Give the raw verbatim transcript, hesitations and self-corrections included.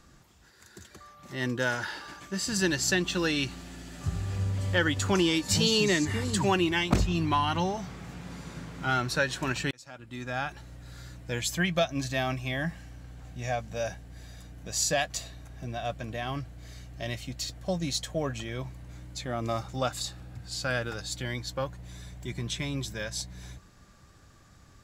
And uh, this is an essentially every twenty eighteen and twenty nineteen model. Um, so I just want to show you guys how to do that. There's three buttons down here. You have the, the set and the up and down. And if you t pull these towards you, it's here on the left side of the steering spoke, you can change this.